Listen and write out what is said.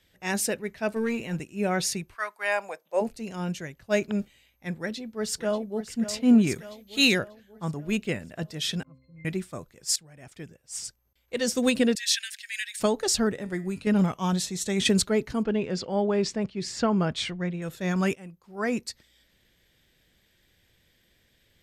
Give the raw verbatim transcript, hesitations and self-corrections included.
Asset Recovery and the E R C program with both DeAndre Clayton and Reggie Briscoe Reggie will Briscoe, continue Briscoe, here Briscoe, on the weekend edition of Community Focus right after this. It is the weekend edition of Community Focus, heard every weekend on our Odyssey stations. Great company as always. Thank you so much, radio family, and great